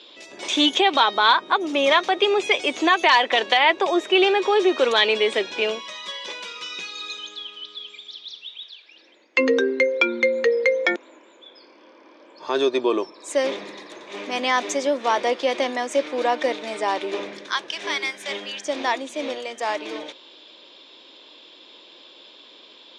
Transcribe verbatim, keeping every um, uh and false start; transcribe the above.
ठीक है बाबा, अब मेरा पति मुझसे इतना प्यार करता है तो उसके लिए मैं कोई भी कुर्बानी दे सकती हूँ। हाँ ज्योति बोलो। सर, मैंने आपसे जो वादा किया था मैं उसे पूरा करने जा रही हूँ। आपके फाइनेंसर वीर चंदानी से मिलने जा रही हूँ।